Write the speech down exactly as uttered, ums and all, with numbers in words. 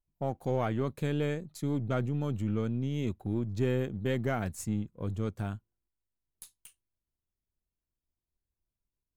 Ọkọ̀ ayọ́kẹ́lẹ́ tí ó gbajúmọ̀ jùlọ ní Èkó jẹ́ Berger àti Ọjọ́ta.